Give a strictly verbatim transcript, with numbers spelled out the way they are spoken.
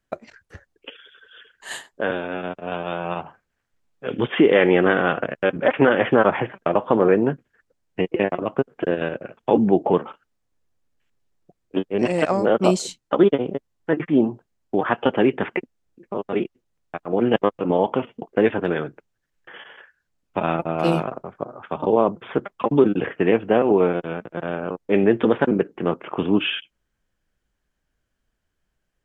آه بصي يعني انا، احنا احنا بحس العلاقه ما بيننا هي علاقه آه، حب وكره. لان اه، احنا آه، بن- ماشي. طبيعي مختلفين، وحتى طريقه تفكيرنا وطريقه تعاملنا مع المواقف مختلفه تماما. ف... اوكي. ف- فهو بس تقبل الاختلاف ده، وان انتوا مثلا بت... ما بتركزوش